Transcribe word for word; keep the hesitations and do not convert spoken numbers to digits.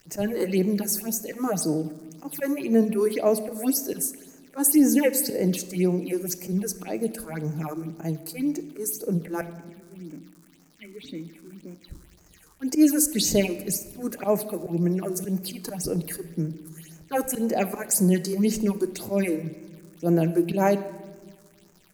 dann erleben das fast immer so, auch wenn ihnen durchaus bewusst ist, was sie selbst zur Entstehung ihres Kindes beigetragen haben. Ein Kind ist und bleibt ein Geschenk von Gott. Und dieses Geschenk ist gut aufgehoben in unseren Kitas und Krippen. Dort sind Erwachsene, die nicht nur betreuen, sondern begleiten,